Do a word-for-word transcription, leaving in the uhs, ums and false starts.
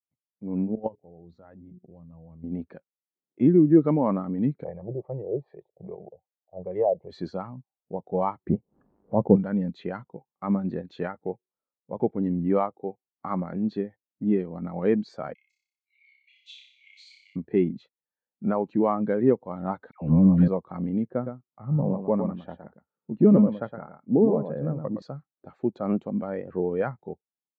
nunua kwa wauzaji wanaoaminika. Ili ujue kama wanaaminika, inabidi ufanye research kidogo. Angalia address zao, wako wapi, wako ndani ya nchi yako ama nje ya nchi yako, wako kwenye mji wako ama nje, je, wana website page. Na ukiwaangalia kwa haraka unaweza kuaminika ama unakuwa na mashaka. Ukiona mashaka, bora achana kabisa, tafuta mtu ambaye roho yako